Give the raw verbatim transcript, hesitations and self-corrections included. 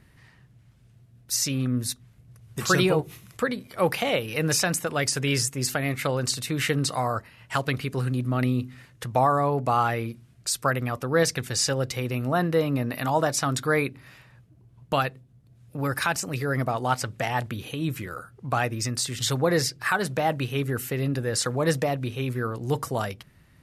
seems pretty o- pretty okay in the sense that like so these these financial institutions are helping people who need money to borrow by spreading out the risk and facilitating lending and, and all that sounds great. But we're constantly hearing about lots of bad behavior by these institutions. So what is how does bad behavior fit into this, or what does bad behavior look like?